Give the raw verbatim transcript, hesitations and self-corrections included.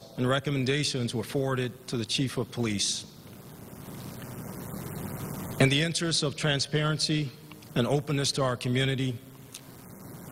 and recommendations were forwarded to the Chief of Police. In the interest of transparency and openness to our community,